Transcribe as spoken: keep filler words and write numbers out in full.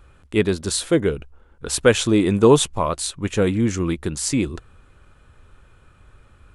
It is disfigured, especially in those parts which are usually concealed.